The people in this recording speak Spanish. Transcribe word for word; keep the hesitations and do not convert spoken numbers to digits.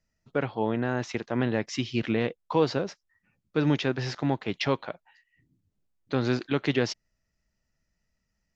súper joven a de cierta manera exigirle cosas, pues muchas veces como que choca. Entonces, lo que yo hacía